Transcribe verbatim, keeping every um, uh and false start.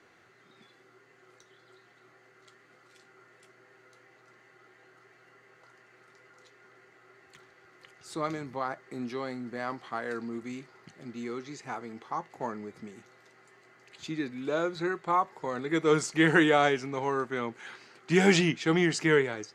So I'm enjoying Vampire movie, and Dioge's having popcorn with me. She just loves her popcorn. Look at those scary eyes in the horror film. Dioge, show me your scary eyes.